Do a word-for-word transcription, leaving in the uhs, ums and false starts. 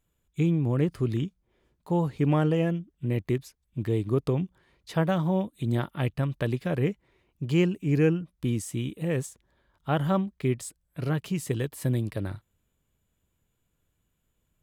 ᱤᱧ ᱢᱚᱬᱮ ᱛᱷᱩᱞᱤ ᱠᱚ ᱦᱤᱢᱟᱞᱟᱭᱟᱱ ᱱᱮᱴᱤᱵᱷᱥ ᱜᱟᱹᱭ ᱜᱚᱛᱚᱢ ᱪᱷᱟᱰᱟ ᱦᱚ ᱤᱧᱟᱜ ᱟᱭᱴᱮᱢ ᱛᱟᱹᱞᱤᱠᱟ ᱨᱮ ᱜᱮᱞ ᱤᱨᱟᱹᱞ ᱯᱤᱹᱥᱤᱹᱮᱥ ᱟᱨᱦᱟᱢ ᱠᱤᱰᱥ ᱨᱟᱠᱷᱤ ᱥᱮᱞᱮᱫ ᱥᱟᱱᱟᱧ ᱠᱟᱱᱟ ᱾